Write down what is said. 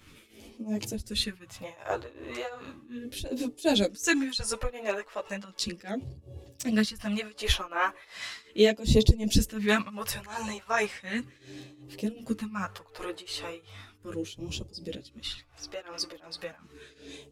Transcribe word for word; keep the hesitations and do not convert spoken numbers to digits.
No jak coś, to się wytnie, ale ja przepraszam, jestem już zupełnie nieadekwatny do odcinka. Jakoś jestem niewyciszona i jakoś jeszcze nie przedstawiłam emocjonalnej wajchy w kierunku tematu, który dzisiaj poruszę. Muszę pozbierać myśli. Zbieram, zbieram, zbieram.